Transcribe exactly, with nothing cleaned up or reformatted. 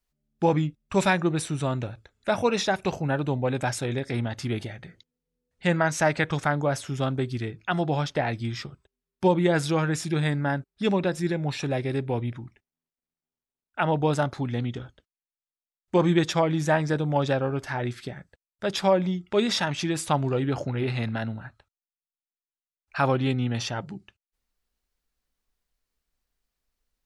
بابی تفنگ رو به سوزان داد و خودش رفت و خونه رو دنبال وسایل قیمتی بگرده. هنمن سعی کرد تفنگ رو از سوزان بگیره اما باهاش درگیر شد. بابی از راه رسید و هنمن یه مدت زیر مشت و لگد بابی بود. اما بازم پول نمیداد. بابی به چارلی زنگ زد و ماجرا رو تعریف کرد و چارلی با یه شمشیر سامورایی به خونه هنمن اومد. حوالی نیمه شب بود.